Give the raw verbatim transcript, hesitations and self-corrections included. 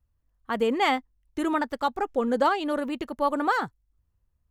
அதென்ன, திருமணத்துக்கு அப்புறம் பொண்ணு தான் இன்னொரு வீட்டுக்கு போகணுமா?